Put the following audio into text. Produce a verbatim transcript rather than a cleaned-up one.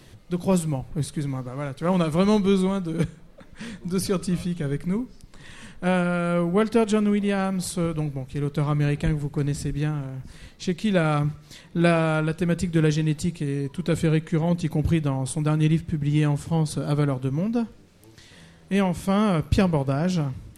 de croisement, excuse-moi. Bah voilà, tu vois, on a vraiment besoin de, de scientifiques avec nous. Euh, Walter John Williams, euh, donc, bon, qui est l'auteur américain que vous connaissez bien, euh, chez qui la, la, la thématique de la génétique est tout à fait récurrente, y compris dans son dernier livre publié en France, À valeur de monde. Et enfin, Pierre Bordage,